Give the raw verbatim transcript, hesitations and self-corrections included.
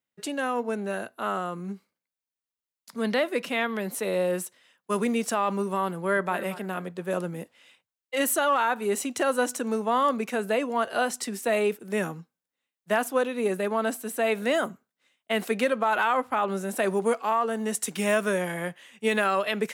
But you know, when the um, when David Cameron says, well, we need to all move on and worry about economic development, it's so obvious. He tells us to move on because they want us to save them. That's what it is. They want us to save them and forget about our problems and say, well, we're all in this together, you know, and because